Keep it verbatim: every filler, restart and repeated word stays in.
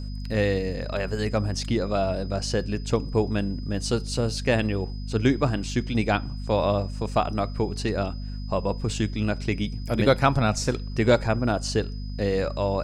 øh, og jeg ved ikke om hans gear var, var sat lidt tungt på, men, men så, så skal han jo, så løber han cyklen i gang for at få fart nok på til at hoppe op på cyklen og klikke i. Og det men, gør Campenaerts selv? Det gør Campenaerts selv, øh, og